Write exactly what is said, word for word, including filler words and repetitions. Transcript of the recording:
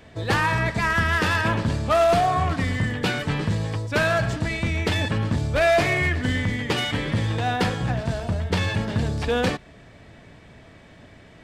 Like I hold you, touch me, baby, like I touch